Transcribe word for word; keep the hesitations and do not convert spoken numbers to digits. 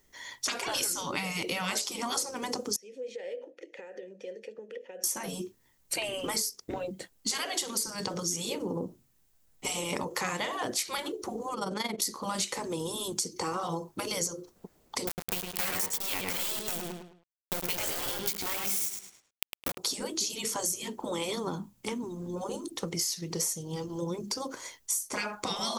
Só que é isso, é, eu acho que relacionamento abusivo já é complicado, eu entendo que é complicado sair. Sim, mas muito. Geralmente relacionamento abusivo, é, o cara te manipula, né, psicologicamente e tal. Beleza, tem caras que agridem, mas o que o Jiri fazia com ela é muito absurdo, assim, é muito extrapola